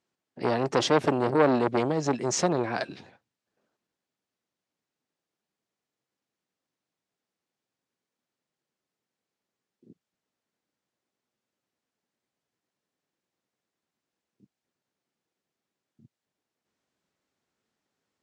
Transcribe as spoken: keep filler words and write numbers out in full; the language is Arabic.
يعني أنت شايف إن هو اللي بيميّز الإنسان العقل.